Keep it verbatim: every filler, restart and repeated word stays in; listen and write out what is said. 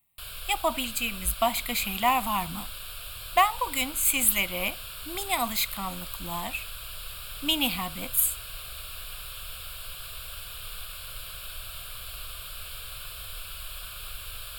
Yapabileceğimiz başka şeyler var mı? Ben bugün sizlere mini alışkanlıklar, mini habits,